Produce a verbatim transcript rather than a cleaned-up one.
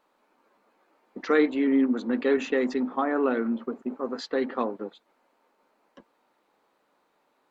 The trade union was negotiating higher loans with the other stakeholders.